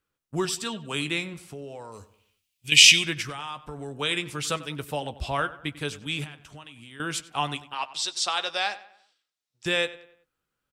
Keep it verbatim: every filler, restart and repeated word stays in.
we're still waiting for the shoe to drop, or we're waiting for something to fall apart because we had twenty years on the opposite side of that, that